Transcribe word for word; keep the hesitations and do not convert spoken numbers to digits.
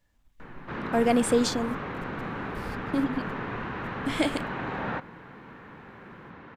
Organization.